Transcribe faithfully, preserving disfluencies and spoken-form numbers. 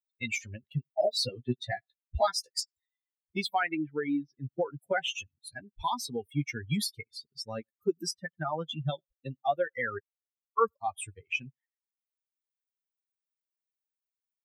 instrument can also detect plastics. These findings raise important questions and possible future use cases, like could this technology help in other areas of Earth observation?